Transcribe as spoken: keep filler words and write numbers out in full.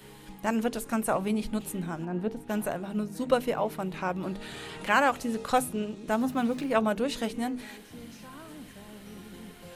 dann wird das Ganze auch wenig Nutzen haben. Dann wird das Ganze einfach nur super viel Aufwand haben. Und gerade auch diese Kosten, da muss man wirklich auch mal durchrechnen.